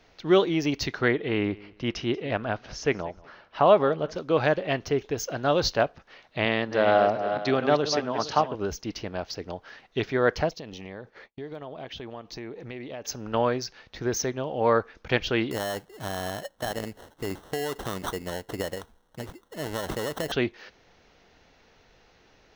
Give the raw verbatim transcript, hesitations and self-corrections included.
It's real easy to create a D T M F signal. However, let's go ahead and take this another step and uh, do another signal on top of this D T M F signal. If you're a test engineer, you're going to actually want to maybe add some noise to this signal, or potentially uh, uh, add in a four-tone signal together. So let's actually